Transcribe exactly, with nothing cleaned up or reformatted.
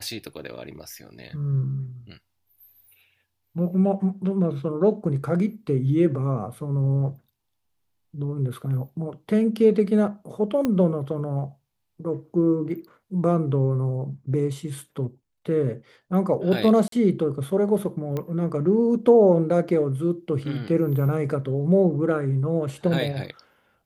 しいところではありますよね。うん、うん、僕も、まあ、そのロックに限って言えば、その、どういうんですかね、もう典型的な、ほとんどのそのロックギバンドのベーシストって、なんかおはい。となしいというか、それこそもうなんかルート音だけをずっと弾いてうん。るんじゃないかと思うぐらいの人もはいはい。